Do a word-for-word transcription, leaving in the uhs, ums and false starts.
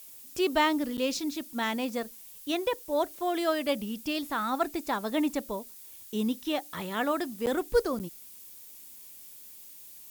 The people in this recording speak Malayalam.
മൾട്ടി-ബാങ്ക് റിലേഷൻഷിപ്പ് മാനേജർ എന്റെ പോർട്ട്ഫോളിയോയുടെ ഡീറ്റെയിൽസ് ആവർത്തിച്ച് അവഗണിച്ചപ്പോ എനിക്ക് അയാളോട് വെറുപ്പ് തോന്നി.